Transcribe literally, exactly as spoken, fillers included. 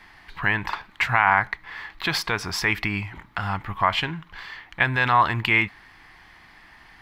print track just as a safety uh, precaution, and then I'll engage